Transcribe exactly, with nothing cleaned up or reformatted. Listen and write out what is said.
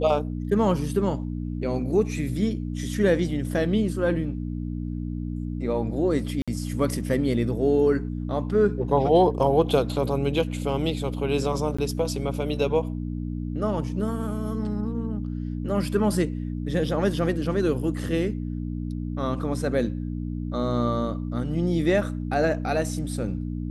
Bah, justement, justement. Et en gros, tu vis, tu suis la vie d'une famille sur la Lune. Et en gros, et tu, et tu vois que cette famille, elle est drôle, un peu. Donc en gros, en gros, tu es en train de me dire que tu fais un mix entre les zinzins de l'espace et ma famille d'abord? Non, tu- non, non, non, non, non. Non, justement, c'est. J'ai j'ai- en fait, j'ai envie, de- j'ai envie de recréer un. Comment ça s'appelle? Un, un univers à la, à la Simpson.